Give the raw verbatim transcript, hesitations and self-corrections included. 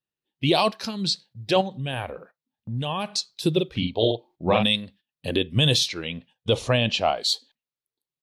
The outcomes don't matter, not to the people running and administering the franchise.